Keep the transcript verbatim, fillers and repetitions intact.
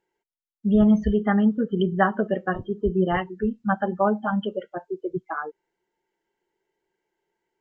Viene solitamente utilizzato per partite di rugby, ma talvolta anche per partite di calcio.